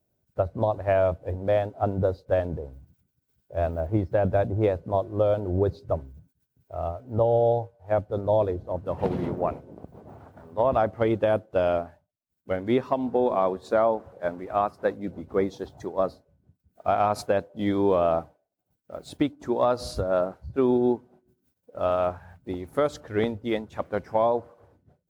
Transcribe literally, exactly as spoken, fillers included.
does not have a man understanding. And uh, he said that he has not learned wisdom, uh, nor have the knowledge of the Holy One. Lord, I pray that uh, when we humble ourselves and we ask that you be gracious to us, I ask that you uh, uh, speak to us uh, through uh, the First Corinthians chapter twelve,